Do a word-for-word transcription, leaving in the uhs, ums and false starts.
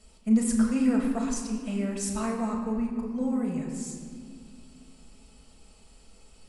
In this clear, frosty air, Spy Rock will be glorious.